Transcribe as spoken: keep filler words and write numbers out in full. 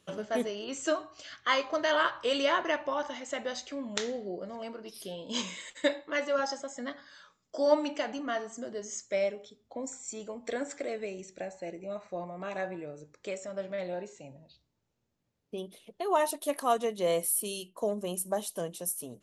Ela foi fazer isso. Aí quando ela, ele abre a porta, recebe acho que um murro. Eu não lembro de quem. Mas eu acho essa cena cômica demais. Eu disse, meu Deus, espero que consigam transcrever isso pra série de uma forma maravilhosa. Porque essa é uma das melhores cenas. Sim. Eu acho que a Cláudia Jessie convence bastante, assim.